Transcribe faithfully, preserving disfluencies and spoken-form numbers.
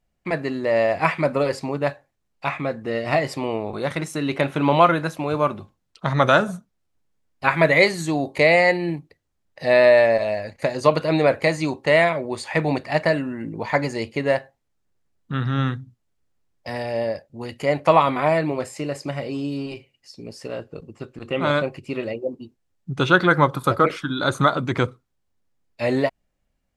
احمد ال- احمد رأي اسمه إيه ده؟ احمد ها اسمه يا اخي لسه اللي كان في الممر ده اسمه ايه برضه؟ احمد عز. احمد عز. وكان آه ك- ضابط امن مركزي وبتاع، وصاحبهم اتقتل وحاجه زي كده. امم آه وكان طالعه معاه الممثله اسمها ايه، اسم الممثله بت- بتعمل افلام أه. كتير الايام دي. انت شكلك ما فاكر؟ بتفتكرش الاسماء قد كده.